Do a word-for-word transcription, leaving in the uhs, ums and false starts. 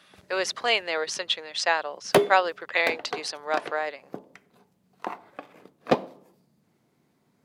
It was plain they were cinching their saddles, probably preparing to do some rough riding.